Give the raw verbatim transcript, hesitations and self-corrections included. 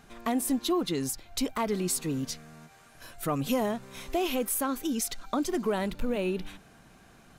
and St George's to Adderley Street. From here, they head southeast onto the Grand Parade